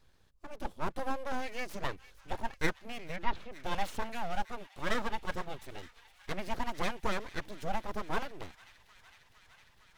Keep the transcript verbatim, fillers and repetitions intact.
আমি তো হতভম্ব হয়ে গিয়েছিলাম যখন আপনি লিডারশিপ দলের সঙ্গে ওরকম করে করে কথা বলছিলেন। আমি যেখানে জানতাম আপনি জোরে কথা বলেন না।